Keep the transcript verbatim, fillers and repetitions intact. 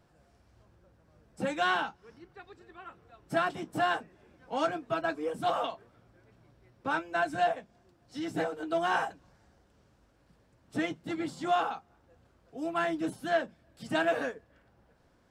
제가 자디찬 얼음바닥 위에서 밤낮을 지새우는 동안 제이티비씨와 오마이뉴스 기자를